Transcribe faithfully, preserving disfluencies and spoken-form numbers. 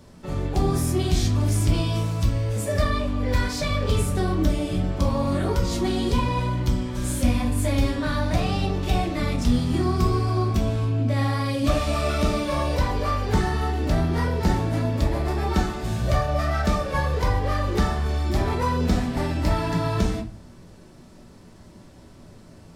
Усмішку в світ, знай наше місто, ми поруч ми є, серце маленьке надію дає.